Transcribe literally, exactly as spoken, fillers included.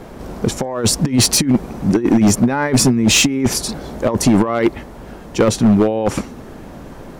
As far as these two, th these knives and these sheaths, L T Wright, Justin Wolf,